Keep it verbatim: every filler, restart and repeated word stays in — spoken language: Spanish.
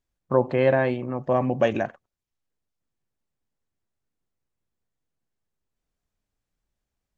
rockera y no podamos bailar.